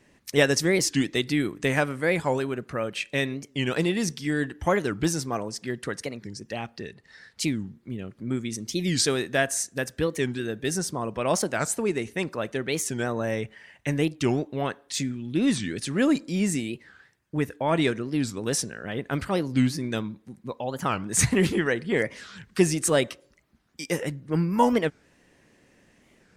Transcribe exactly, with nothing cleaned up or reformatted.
Yeah, that's very astute. They do. They have a very Hollywood approach, and you know, and it is geared. Part of their business model is geared towards getting things adapted to, you know, movies and T V. So that's that's built into the business model. But also, that's the way they think. Like, they're based in L A, and they don't want to lose you. It's really easy with audio to lose the listener, right? I'm probably losing them all the time in this interview right here, because it's like a, a moment of